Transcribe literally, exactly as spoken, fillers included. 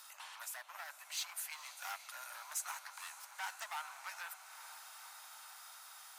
بس عبارة تمشي في نظام مصلحة البلاد. بعد طبعا المبادرة